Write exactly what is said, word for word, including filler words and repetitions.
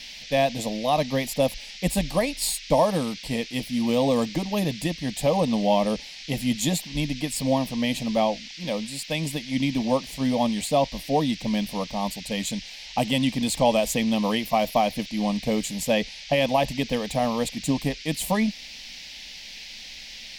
that. There's a lot of great stuff. It's a great starter kit, if you will, or a good way to dip your toe in the water if you just need to get some more information about, you know, just things that you need to work through on yourself before you come in for a consultation. Again, you can just call that same number, eight five five, five one, COACH, and say, hey, I'd like to get their Retirement Rescue Toolkit. It's free.